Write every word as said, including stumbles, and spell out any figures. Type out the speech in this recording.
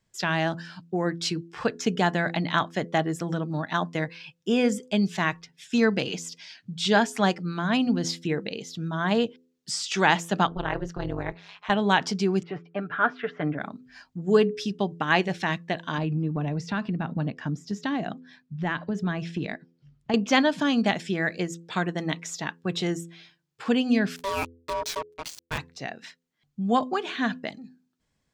style or to put together an outfit that is a little more out there is in fact fear-based, just like mine was fear-based. My stress about what I was going to wear had a lot to do with just imposter syndrome. Would people buy the fact that I knew what I was talking about when it comes to style? That was my fear. Identifying that fear is part of the next step, which is putting your fear into perspective. What would happen